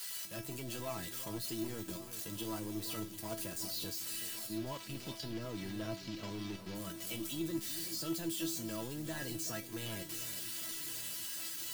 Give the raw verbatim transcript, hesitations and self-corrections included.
I think in July, almost a year ago, in July when we started the podcast. It's just, we want people to know you're not the only one. And even sometimes just knowing that, it's like, man,